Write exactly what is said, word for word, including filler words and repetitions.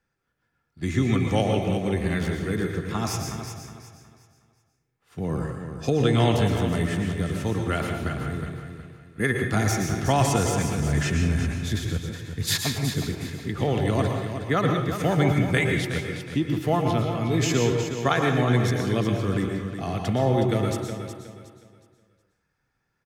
The human vault nobody has a greater capacity for holding on to information. You've got a photographic memory, greater capacity to process information. It's just a, it's something to be, behold. You ought to, you ought to be performing in Vegas, but he performs on, on this show Friday mornings at eleven thirty. Uh, tomorrow we've got a